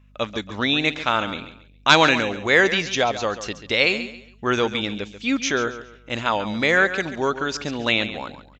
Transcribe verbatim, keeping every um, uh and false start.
of the green economy. I want to know where these jobs are today, where they'll be in the future, and how American workers can land one.